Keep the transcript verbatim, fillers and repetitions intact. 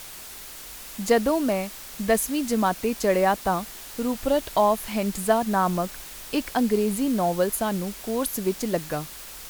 ਜਦੋਂ ਮੈਂ ਦਸਵੀਂ ਜਮਾਤੇ ਚੜ੍ਹਿਆ ਤਾਂ ਰੂਪਰਟ ਆਫ਼ ਹੈਂਟਜ਼ਾਂ ਨਾਮਕ ਇਕ ਅੰਗਰੇਜ਼ੀ ਨਾਵਲ ਸਾਨੂੰ ਕੋਰਸ ਵਿਚ ਲੱਗਾ.